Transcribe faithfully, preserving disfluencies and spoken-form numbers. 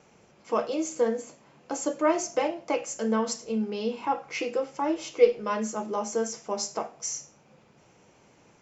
For instance a surprise bank tax announced in May helped trigger five straight months of losses for stocks